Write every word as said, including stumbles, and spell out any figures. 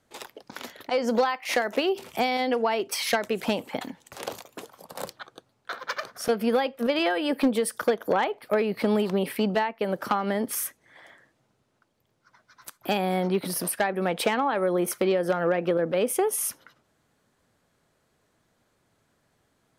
I use a black Sharpie and a white Sharpie paint pen. So if you like the video, you can just click like, or you can leave me feedback in the comments. And you can subscribe to my channel. I release videos on a regular basis.